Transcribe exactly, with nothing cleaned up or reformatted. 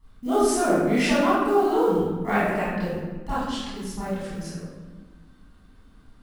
No, sir, you shall not go alone, cried the captain, touched in spite of himself.